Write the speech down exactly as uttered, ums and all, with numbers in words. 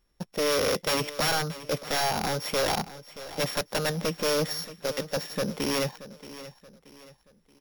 te, te disparan esta ansiedad. Exactamente qué es lo que te hace sentir